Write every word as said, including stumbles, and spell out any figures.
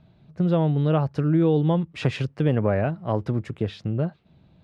Baktığım zaman bunları hatırlıyor olmam şaşırttı beni bayağı altı buçuk yaşında.